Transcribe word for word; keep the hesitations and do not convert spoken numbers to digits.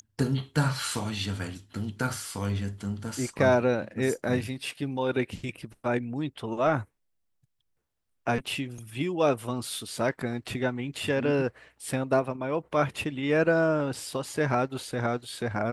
Tanta soja, velho. Tanta soja, tanta E, soja, cara, tanta é- a soja. gente que mora aqui, que vai muito lá, a gente viu o avanço, saca? Antigamente Uhum. era, você andava a maior parte ali, era só cerrado, cerrado, cerrado.